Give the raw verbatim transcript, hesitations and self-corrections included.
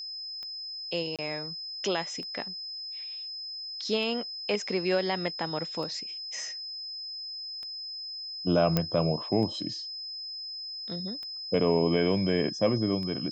eh, clásica. ¿Quién escribió La Metamorfosis? La metamorfosis. Ujú. Pero ¿de dónde? ¿Sabes de dónde